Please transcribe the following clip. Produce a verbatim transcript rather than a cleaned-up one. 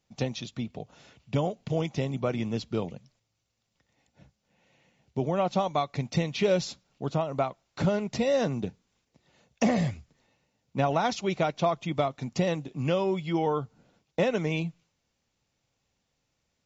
contentious people. Don't point to anybody in this building. But we're not talking about contentious. We're talking about contend. Now, last week I talked to you about contend. Know your enemy.